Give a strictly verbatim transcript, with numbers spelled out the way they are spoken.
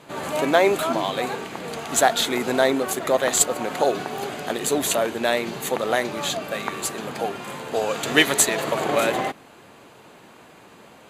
The name Kumali is actually the name of the goddess of Nepal, and it's also the name for the language they use in Nepal, or a derivative of the word.